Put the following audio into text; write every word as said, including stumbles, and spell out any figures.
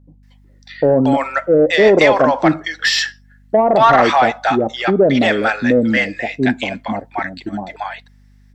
on, on Euroopan, Euroopan yksi parhaita ja pidemmälle menneitä impact-markkinointimaita.